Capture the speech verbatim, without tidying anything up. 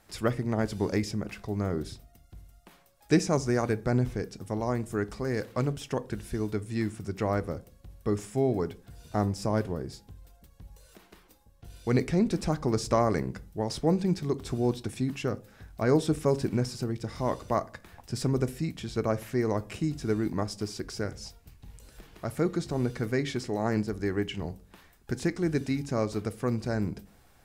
its recognisable asymmetrical nose. This has the added benefit of allowing for a clear, unobstructed field of view for the driver, both forward and sideways. When it came to tackle the styling, whilst wanting to look towards the future, I also felt it necessary to hark back to some of the features that I feel are key to the Routemaster's success. I focused on the curvaceous lines of the original, particularly the details of the front end,